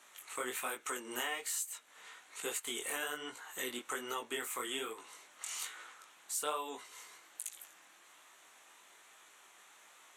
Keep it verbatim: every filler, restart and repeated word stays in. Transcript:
forty-five print next, fifty N, eighty print no beer for you. So